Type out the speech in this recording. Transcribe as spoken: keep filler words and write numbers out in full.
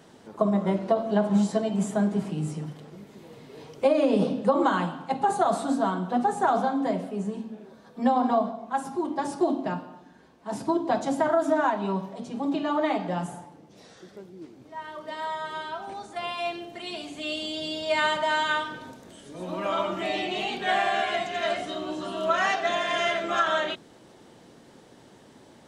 come detto, la funzione di santifício. E gommai, e passò su santo, e passò santefisi. No, no, ascolta, ascolta, ascolta, c'è sta Rosario, e ci punti launeddas. Lauda sempre siada, su nomini de Gesù e de Maria.